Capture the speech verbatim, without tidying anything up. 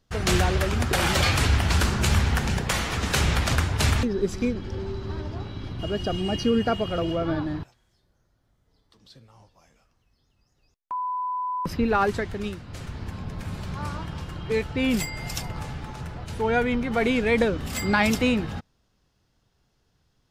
लाल वाली इसकी अबे चम्मच ही उल्टा पकड़ा हुआ मैंने, तुमसे ना हो पाएगा। इसकी लाल चटनी एटीन, सोयाबीन की बड़ी रेड नाइनटीन,